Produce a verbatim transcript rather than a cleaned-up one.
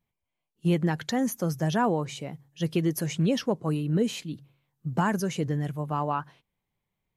Jednak często zdarzało się, że kiedy coś nie szło po jej myśli, bardzo się denerwowała